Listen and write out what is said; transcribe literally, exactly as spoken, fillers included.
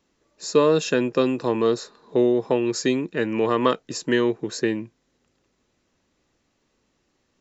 Sir Shenton Thomas Ho Hong Sing and Mohamed Ismail Hussain